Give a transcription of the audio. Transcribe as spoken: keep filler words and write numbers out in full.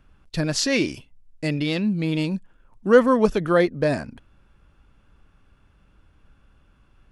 Tennessee, Indian, meaning river with a great bend.